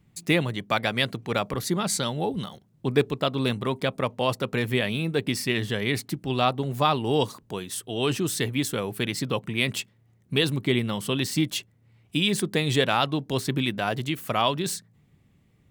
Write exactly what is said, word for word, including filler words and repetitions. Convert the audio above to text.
sistema de pagamento por aproximação ou não. O deputado lembrou que a proposta prevê ainda que seja estipulado um valor, pois hoje o serviço é oferecido ao cliente, mesmo que ele não solicite, e isso tem gerado possibilidade de fraudes